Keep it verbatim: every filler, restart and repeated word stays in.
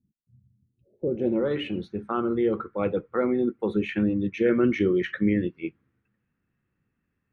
For generations, the family occupied a prominent position in the German Jewish community.